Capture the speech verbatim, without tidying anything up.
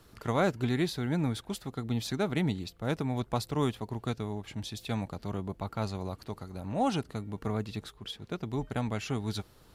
открывает галерею современного искусства, как бы не всегда время есть. Поэтому вот построить вокруг этого, в общем, систему, которая бы показывала, кто когда может как бы проводить экскурсии, вот это был прям большой вызов.